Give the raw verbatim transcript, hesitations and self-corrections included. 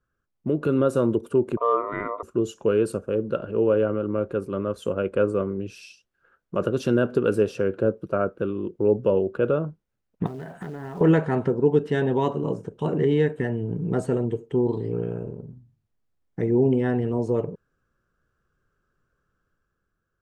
ممكن مثلا دكتور كبير فلوس كويسة فيبدأ هو يعمل مركز لنفسه هكذا. مش ما اعتقدش انها بتبقى زي الشركات بتاعت اوروبا وكده. انا انا هقول لك عن تجربه، يعني بعض الاصدقاء ليا كان مثلا دكتور آه، عيون يعني نظر